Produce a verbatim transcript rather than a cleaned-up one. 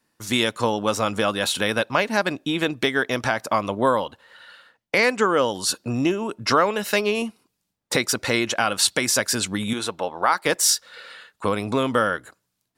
vehicle was unveiled yesterday that might have an even bigger impact on the world. Anduril's new drone thingy takes a page out of SpaceX's reusable rockets, quoting Bloomberg.